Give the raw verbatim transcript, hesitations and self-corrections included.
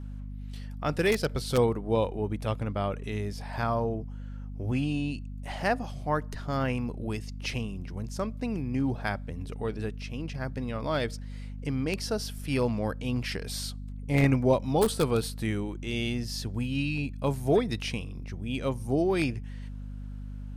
On today's episode, what we'll be talking about is how we have a hard time with change. When something new happens or there's a change happening in our lives, it makes us feel more anxious. And what most of us do is we avoid the change. We avoid